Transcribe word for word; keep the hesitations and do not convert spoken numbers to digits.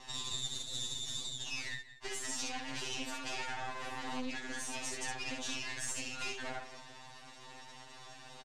You're listening to W G C.